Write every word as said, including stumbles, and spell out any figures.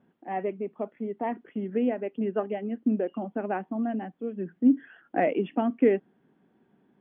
avec des propriétaires privés, avec les organismes de conservation de la nature aussi. Euh, et je pense que